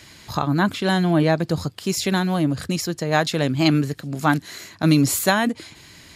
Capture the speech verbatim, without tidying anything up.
הארנק שלנו היה בתוך הכיס שלנו, הם הכניסו את היד שלהם, הם, זה כמובן הממסד.